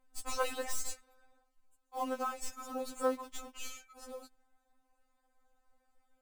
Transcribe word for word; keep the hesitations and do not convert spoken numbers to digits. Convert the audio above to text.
playlist on the night as I was very much